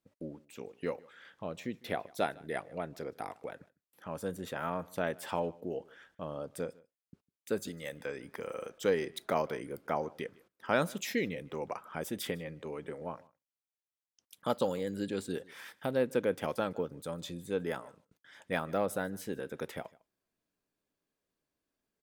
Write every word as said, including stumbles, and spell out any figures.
五左右，哦，去挑战两万这个大关，好，甚至想要再超过呃这这几年的一个最高的一个高点，好像是去年多吧，还是前年多，有点忘了。那总而言之，就是他在这个挑战过程中，其实这两两到三次的这个挑